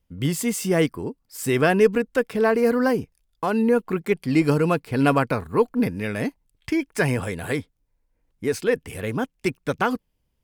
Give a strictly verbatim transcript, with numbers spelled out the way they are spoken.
बिसिसिआईको सेवानिवृत्त खेलाडीहरूलाई अन्य क्रिकेट लिगहरूमा खेल्नबाट रोक्ने निर्णय ठिक चाहिँ होइन है। यसले धेरैमा तिक्तता